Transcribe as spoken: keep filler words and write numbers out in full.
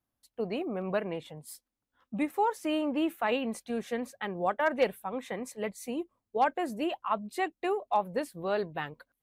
to the member nations. Before seeing the five institutions and what are their functions, let's see what is the objective of this World Bank.